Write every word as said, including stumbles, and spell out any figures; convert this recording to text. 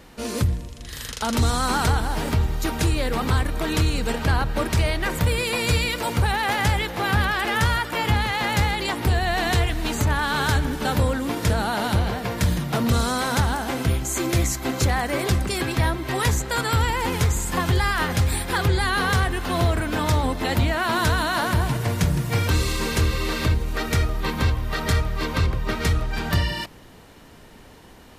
Amar, yo quiero amar con libertad porque nací mujer para querer y hacer mi santa voluntad. Amar sin escuchar el que dirán, pues todo es hablar, hablar por no callar.